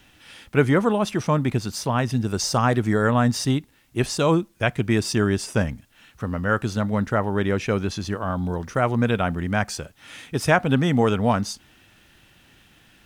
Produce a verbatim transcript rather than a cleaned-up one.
But have you ever lost your phone because it slides into the side of your airline seat? If so, that could be a serious thing. From America's number one travel radio show, this is your Arm World Travel Minute. I'm Rudy Maxa. It's happened to me more than once.